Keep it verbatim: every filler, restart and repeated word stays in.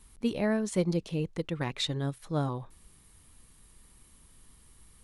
The arrows indicate the direction of flow.